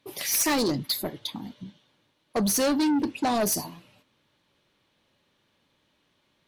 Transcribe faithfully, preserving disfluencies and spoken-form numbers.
silent for a time, observing the plaza.